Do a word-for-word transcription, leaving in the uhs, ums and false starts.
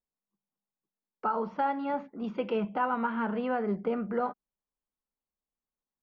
Pausanias dice que estaba más arriba del templo